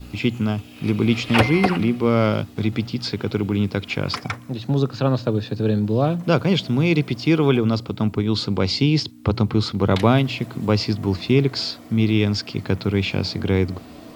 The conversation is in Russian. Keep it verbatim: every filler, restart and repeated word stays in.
исключительно либо личная жизнь, либо репетиции, которые были не так часто. То есть музыка все равно с тобой все это время была? Да, конечно, мы репетировали, у нас потом появился басист, потом появился барабанщик, басист был Феликс Миренский, который сейчас играет